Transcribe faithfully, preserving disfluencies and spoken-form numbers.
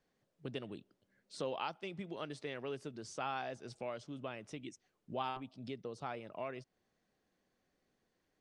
within a week. So I think people understand relative to size as far as who's buying tickets, why we can get those high-end artists.